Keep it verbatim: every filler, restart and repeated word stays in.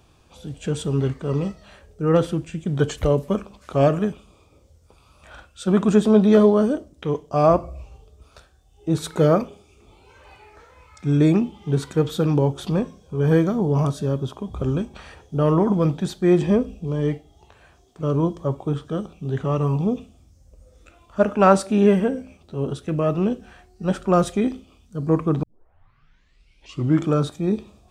शिक्षा संदर्भिका में प्रेरणा सूची की दक्षताओं पर कार्य सभी कुछ इसमें दिया हुआ है। तो आप इसका लिंक डिस्क्रिप्शन बॉक्स में रहेगा, वहाँ से आप इसको कर लें डाउनलोड। उनतीस पेज हैं, मैं एक प्रारूप आपको इसका दिखा रहा हूँ। हर क्लास की ये है, तो इसके बाद में नेक्स्ट क्लास की अपलोड कर दूँ। सभी क्लास की